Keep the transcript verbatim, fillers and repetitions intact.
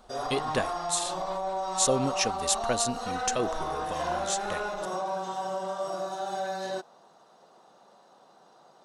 It dates. So much of this present utopia of ours dates.